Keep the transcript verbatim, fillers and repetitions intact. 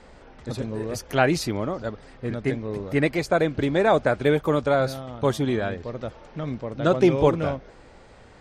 No tengo duda. Es clarísimo, ¿no? No tengo duda. ¿Tiene que estar en primera o te atreves con otras no, posibilidades? No me importa. No me importa. No Cuando te importa. Uno...